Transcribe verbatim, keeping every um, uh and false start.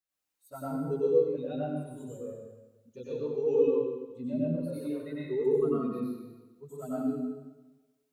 ਸਾਨੂੰ ਉਦੋਂ ਤੋਂ ਮਿਲਣਾ ਮਹਿਸੂਸ ਹੋਇਆ ਜਦੋਂ ਉਹ ਲੋਕ ਜਿਨ੍ਹਾਂ ਨੂੰ ਅਸੀਂ ਆਪਣੇ ਦੋਸਤ ਮੰਨਦੇ ਸੀ ਉਹ ਸਾਨੂੰ